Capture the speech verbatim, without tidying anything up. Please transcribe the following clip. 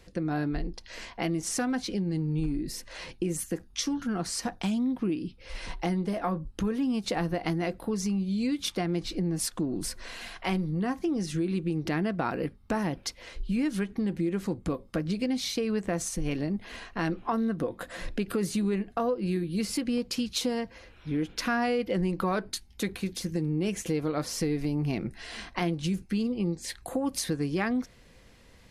at the moment, and it's so much in the news, is the children are so angry and they are bullying each other and they're causing huge damage in the schools, and nothing is really being done about it. But you have written a beautiful book, but you're going to share with us, Helen, um, on the book, because you were oh you used to be a teacher, you retired, and then God took you to the next level of serving him, and you've been in courts with the young